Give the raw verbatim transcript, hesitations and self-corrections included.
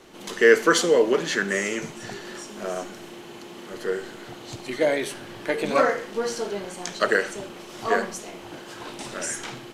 Okay, first of all, what is your name? Um, okay. You guys picking we're, up? We're still doing the sound check. Okay. So almost yeah. there. All right.